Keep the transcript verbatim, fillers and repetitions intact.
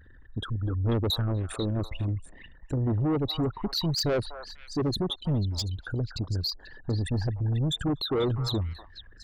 It would be a nervous hour for an opium, though the reality acquits himself with as much ease and collectedness as if he had been used to it all his life.